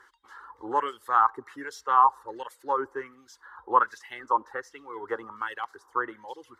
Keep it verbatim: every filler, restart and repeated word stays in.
A lot of uh, computer stuff, a lot of flow things, a lot of just hands-on testing where we're getting them made up as three D models, which